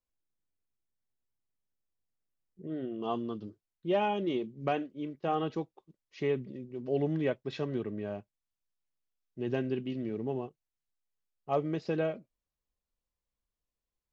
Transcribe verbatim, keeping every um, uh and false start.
Hmm, anladım. Yani ben imtihana çok şey olumlu yaklaşamıyorum ya. Nedendir bilmiyorum ama abi mesela